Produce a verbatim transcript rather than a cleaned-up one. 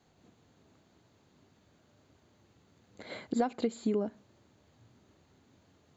завтра сила